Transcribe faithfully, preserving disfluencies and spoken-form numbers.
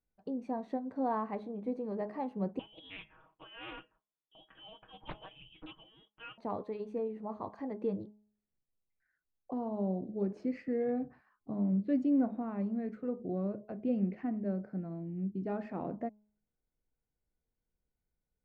印象深刻啊？还是你最近有在看什么电找着一些什么好看的电影？哦，我其实，嗯，最近的话，因为出了国，呃，电影看的可能比较少，但